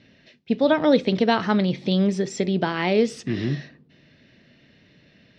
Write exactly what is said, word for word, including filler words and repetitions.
people don't really think about how many things the city buys. Mm-hmm.